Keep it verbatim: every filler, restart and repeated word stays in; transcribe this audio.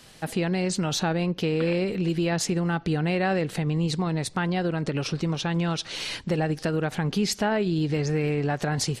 No saben que Lidia ha sido una pionera del feminismo en España durante los últimos años de la dictadura franquista y desde la transición